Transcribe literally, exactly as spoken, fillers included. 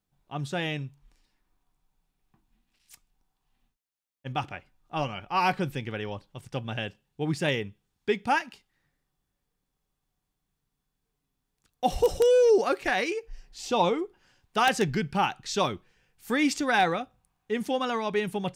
I'm saying Mbappe. I don't know. I, I couldn't think of anyone off the top of my head. What are we saying? Big pack? Oh, okay. So, that's a good pack. So, Freeze Torreira, Inform El Arabi, Inform